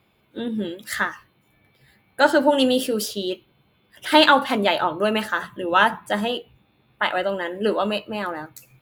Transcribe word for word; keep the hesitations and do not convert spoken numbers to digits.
อือฮึค่ะก็คือพรุ่งนี้มีคิวชีตให้เอาแผ่นใหญ่ออกด้วยไหมคะหรือว่าจะให้แปะไว้ตรงนั้นหรือว่าไม่ไม่เอาแล้ว